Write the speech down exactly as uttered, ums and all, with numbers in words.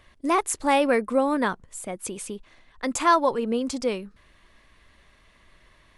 Let's play we're grown up, said Cece, and tell what we mean to do.